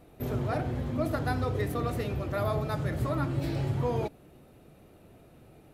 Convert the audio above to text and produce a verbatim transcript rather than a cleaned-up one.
Lugar, constatando que solo se encontraba una persona con